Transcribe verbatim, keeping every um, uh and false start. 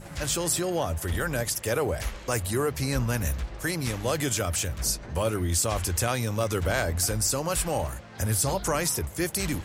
Essentials you'll want for your next getaway, like European linen, premium luggage options, buttery soft Italian leather bags, and so much more. And it's all priced at fifty to